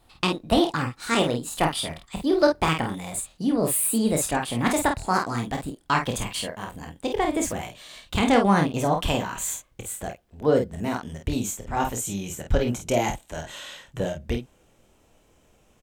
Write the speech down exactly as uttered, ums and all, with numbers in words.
And they are highly structured. If you look back on this, you will see the structure, not just the plot line, but the architecture of them. Think about it this way. Canto one is all chaos. It's the wood, the mountain, the beast, the prophecies, the putting to death, the the big